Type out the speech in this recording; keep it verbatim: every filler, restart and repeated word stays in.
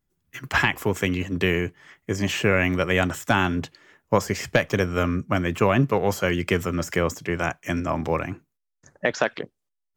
impactful thing you can do is ensuring that they understand what's expected of them when they join, but also you give them the skills to do that in the onboarding. Exactly.